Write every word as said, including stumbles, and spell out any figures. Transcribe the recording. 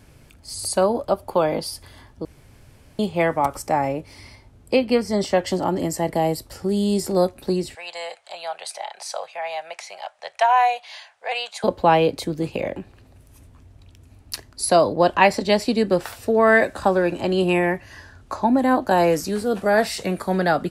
So, of course, hair box dye. It gives instructions on the inside, guys. Please look, please read it, and you'll understand. So here I am mixing up the dye, ready to apply it to the hair. So what I suggest you do before coloring any hair, comb it out, guys. Use a brush and comb it out.